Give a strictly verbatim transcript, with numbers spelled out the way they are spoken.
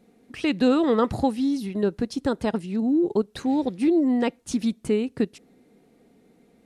Toutes les deux, on improvise une petite interview autour d'une activité que tu